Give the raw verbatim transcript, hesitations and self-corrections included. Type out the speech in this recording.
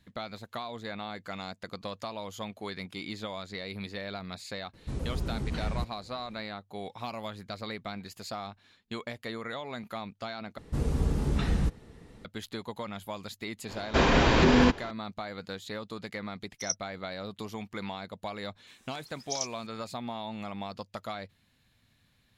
ylipäätänsä kausien aikana, että kun tuo talous on kuitenkin iso asia ihmisen elämässä ja jostain pitää rahaa saada ja kun harva sitä salibändistä saa ju- ehkä juuri ollenkaan tai ainakaan pystyy kokonaisvaltaisesti itsensä elämään, käymään päivätöissä, joutuu tekemään pitkää päivää ja joutuu sumplimaan aika paljon. Naisten puolella on tätä samaa ongelmaa totta kai.